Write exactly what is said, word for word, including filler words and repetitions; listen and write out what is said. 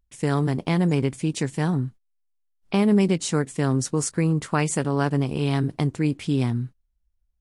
Film and animated feature film. Animated short films will screen twice at eleven a m and three p m